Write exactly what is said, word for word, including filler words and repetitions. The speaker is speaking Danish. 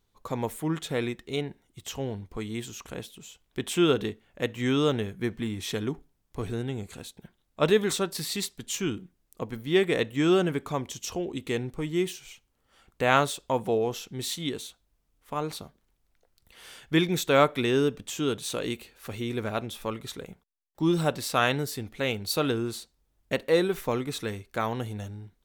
og kommer fuldtalligt ind i troen på Jesus Kristus, betyder det, at jøderne vil blive jaloux på hedningekristne. Og det vil så til sidst betyde og bevirke, at jøderne vil komme til tro igen på Jesus, deres og vores Messias frelser. Hvilken større glæde betyder det så ikke for hele verdens folkeslag? Gud har designet sin plan således, at alle folkeslag gavner hinanden.